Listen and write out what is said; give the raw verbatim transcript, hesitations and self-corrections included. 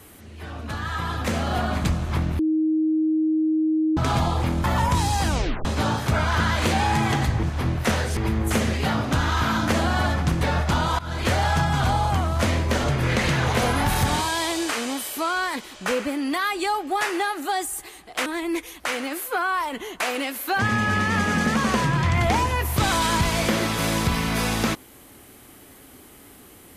Baby, now you're one of us. Ain't it fun? Ain't it fun?